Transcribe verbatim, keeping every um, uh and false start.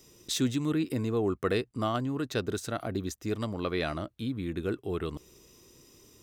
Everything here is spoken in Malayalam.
ശുചിമുറി എന്നിവ ഉൾപ്പെടെ നാന്നൂറ് ചതുരശ്ര അടി വിസ്തീർണ്ണമുള്ളവയാണ് ഈ വീടുകൾ ഓരോന്നും.